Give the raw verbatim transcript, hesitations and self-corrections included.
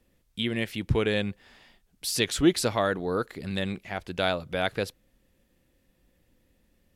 Even if you put in six weeks of hard work and then have to dial it back, that's